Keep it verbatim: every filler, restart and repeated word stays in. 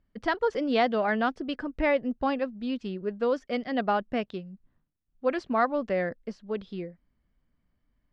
The temples in Yedo are not to be compared in point of beauty with those in and about Peking. What is marble there is wood here.